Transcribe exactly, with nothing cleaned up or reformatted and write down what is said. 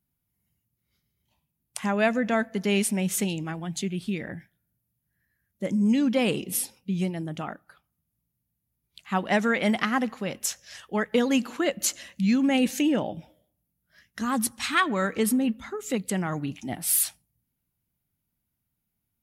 However dark the days may seem, I want you to hear that new days begin in the dark. However inadequate or ill-equipped you may feel, God's power is made perfect in our weakness.